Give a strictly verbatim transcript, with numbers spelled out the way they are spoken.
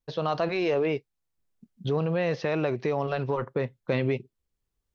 सुना था कि अभी जून में सेल लगती है ऑनलाइन पोर्ट पे कहीं भी।